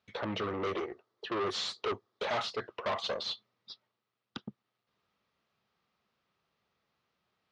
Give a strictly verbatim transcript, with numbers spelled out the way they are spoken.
come during mating through a stochastic process.